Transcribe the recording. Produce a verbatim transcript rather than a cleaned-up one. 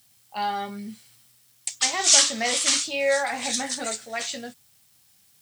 Um, I have a bunch of medicines here. I have my little collection of